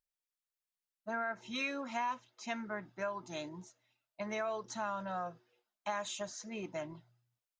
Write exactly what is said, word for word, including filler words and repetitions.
There are a few half-timbered buildings in the old town of Aschersleben.